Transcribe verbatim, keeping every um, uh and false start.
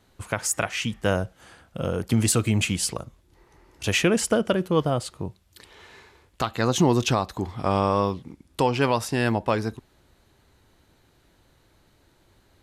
strašíte tím vysokým číslem. Řešili jste tady tu otázku? Tak, já začnu od začátku. To, že vlastně mapa exekutorů